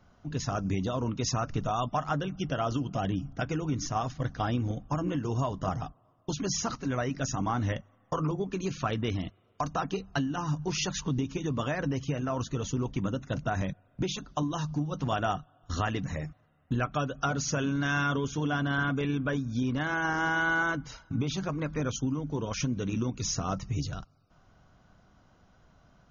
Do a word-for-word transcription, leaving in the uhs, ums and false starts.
के साथ भेजा और उनके साथ किताब और अदल की तराजू उतारी ताकि लोग इंसाफ पर कायम हो। और हमने लोहा उतारा, उसमें सख्त लड़ाई का सामान है और लोगों के लिए फायदे हैं, और ताकि अल्लाह उस शख्स को देखे जो बगैर देखे अल्लाह और उसके रसूलों की मदद करता है। बेशक अल्लाह कुव्वत वाला गालिब है। लक़द अरसलना रुसुलना बिल बय्यिनात, बेशक हमने अपने रसूलों को रोशन दलीलों के साथ भेजा।